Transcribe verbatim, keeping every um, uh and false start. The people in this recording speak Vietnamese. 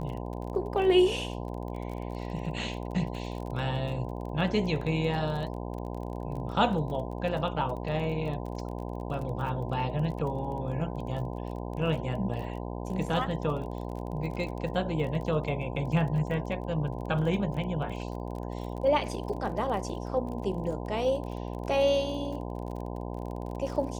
Cũng có lý. Mà nói chứ nhiều khi uh, hết mùng một cái là bắt đầu cái qua mùng hai, mùng ba cái nó trôi rất là nhanh, rất là nhanh và Chính cái Tết xác. nó trôi cái cái cái Tết bây giờ nó trôi càng ngày càng nhanh hay sao chắc là mình tâm lý mình thấy như vậy. Với lại chị cũng cảm giác là chị không tìm được cái cái cái không khí